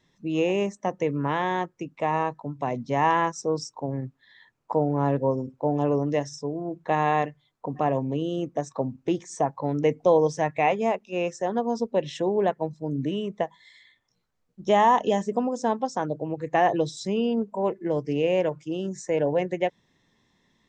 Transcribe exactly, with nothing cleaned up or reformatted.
fiesta temática, con payasos, con, con algo, con algodón de azúcar, con palomitas, con pizza, con de todo. O sea, que haya, que sea una cosa súper chula, confundida. Ya, y así como que se van pasando, como que cada, los cinco, los diez, los quince, los veinte ya.